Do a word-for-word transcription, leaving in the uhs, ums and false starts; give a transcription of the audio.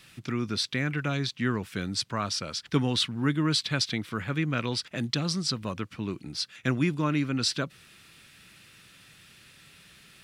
through the standardized Eurofins process, the most rigorous testing for heavy metals and dozens of other pollutants. And we've gone even a step